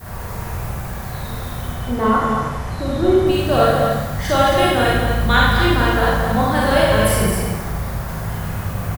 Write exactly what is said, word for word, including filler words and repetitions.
না, শুধুই পিতর, স্বর্গে নয়, মাতৃমাতা মহাদয় আছে।